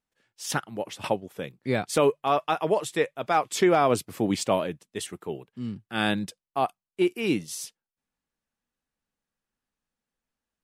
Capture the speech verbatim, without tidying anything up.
sat and watched the whole thing. Yeah. So uh, I watched it about two hours before we started this record. Mm. And uh, it is